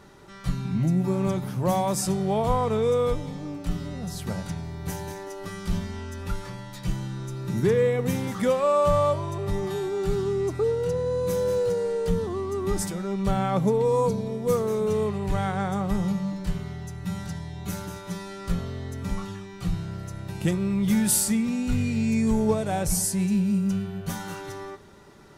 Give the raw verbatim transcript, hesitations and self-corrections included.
Moving across the water, that's right. There he goes, turning my whole world around. Can you see what I see?